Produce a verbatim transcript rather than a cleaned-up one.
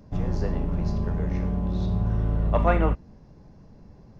and increased perversions. A final